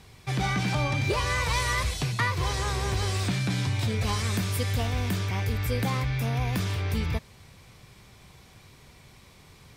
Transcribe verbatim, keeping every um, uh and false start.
つけたいつだって